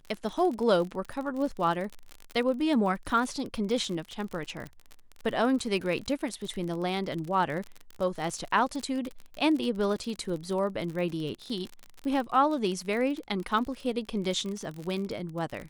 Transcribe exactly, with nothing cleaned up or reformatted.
If the whole globe were covered with water, there would be a more constant condition of temperature. But owing to the great difference between the land and water, both as to altitude and the ability to absorb and radiate heat, we have all of these varied and complicated conditions of wind and weather.